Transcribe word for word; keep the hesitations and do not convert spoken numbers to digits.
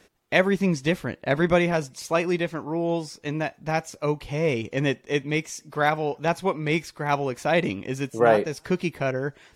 everything's different. Everybody has slightly different rules, and that that's okay. And it, it makes gravel, that's what makes gravel exciting, is it's right. not this cookie cutter